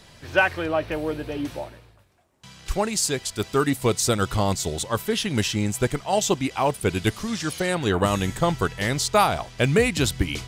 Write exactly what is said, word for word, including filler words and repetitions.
exactly like they were the day you bought it. twenty-six to thirty foot center consoles are fishing machines that can also be outfitted to cruise your family around in comfort and style, and may just be